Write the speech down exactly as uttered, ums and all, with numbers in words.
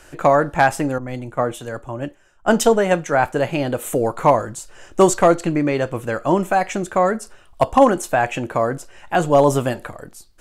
a card, passing the remaining cards to their opponent until they have drafted a hand of four cards. Those cards can be made up of their own faction's cards, opponent's faction cards, as well as event cards.